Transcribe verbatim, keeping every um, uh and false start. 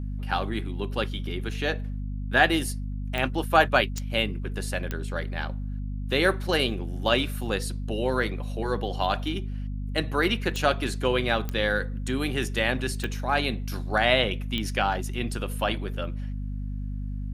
Calgary who looked like he gave a shit. That is amplified by ten with the Senators right now. They are playing lifeless, boring, horrible hockey. And Brady Tkachuk is going out there doing his damnedest to try and drag these guys into the fight with them.